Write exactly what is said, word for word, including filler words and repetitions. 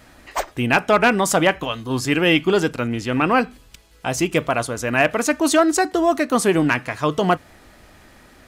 Tina Turner no sabía conducir vehículos de transmisión manual, así que para su escena de persecución se tuvo que construir una caja automática